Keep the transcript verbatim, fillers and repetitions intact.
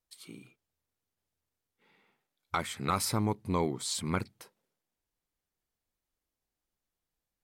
až na samotnou smrt